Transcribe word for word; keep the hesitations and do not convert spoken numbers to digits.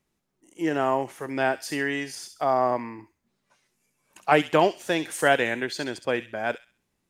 you know, from that series. Um, I don't think Fred Anderson has played bad